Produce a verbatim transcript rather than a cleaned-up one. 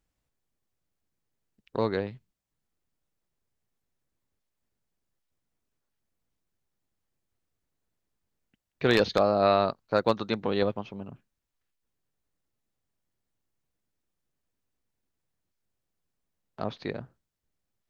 Ok. ¿Qué leías cada, cada cuánto tiempo lo llevas más o menos? Ah, hostia.